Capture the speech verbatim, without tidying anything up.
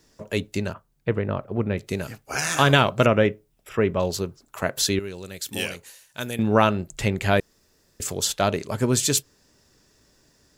eat dinner every night. I wouldn't eat dinner. Yeah, wow. I know, but I'd eat three bowls of crap cereal the next morning yeah. and then run ten K before study. Like it was just